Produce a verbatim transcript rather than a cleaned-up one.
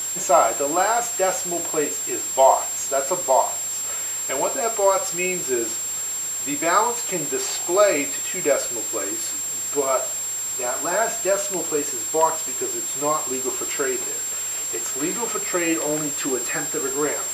Inside, the last decimal place is bahts. That's a bahts. And what that bahts means is the balance can display to two decimal place, but that last decimal place is bahts because it's not legal for trade there. It's legal for trade only to a tenth of a gram.